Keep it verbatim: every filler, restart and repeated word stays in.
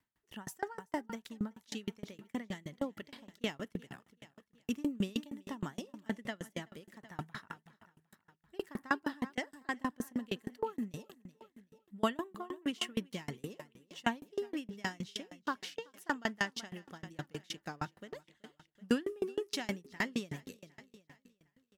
රසවත් අත්දැකීමක් ජීවිතයට එක් කරගන්නට ඔබට හැකියාව තිබෙනවා. ඉතින් මේ ගැන තමයි අද දවසේ අපේ කතා බහ. මේ කතා බහට අද අප සමග එකතු වන්නේ වොලොංගොඩ විශ්වවිද්‍යාලයේ ජෛව විද්‍යාංශයේ පක්ෂීන් සම්බන්ධාචාර්ය උපාධි අපේක්ෂිකාවක් වන දුල්මිනී ජයනිතා ලියනගේ.